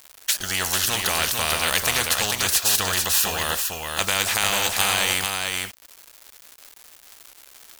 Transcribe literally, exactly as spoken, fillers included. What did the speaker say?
the original Godfather. I think I've told this story before about how I